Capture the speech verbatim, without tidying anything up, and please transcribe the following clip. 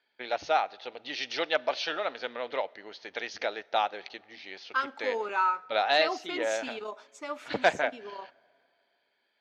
rilassato, insomma, dieci giorni a Barcellona mi sembrano troppi queste tre scallettate, perché tu dici che sono tutte... Ancora? Eh, sei sì, offensivo, eh. sei offensivo.